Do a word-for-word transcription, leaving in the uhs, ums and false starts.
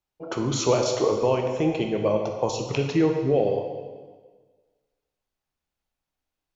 to so as to avoid thinking about the possibility of war.